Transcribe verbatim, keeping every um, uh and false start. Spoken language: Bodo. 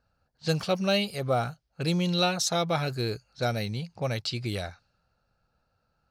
जोंख्लाबनाय एबा रिमिनला सा-बाहागो जानायनि गनायथि गैया।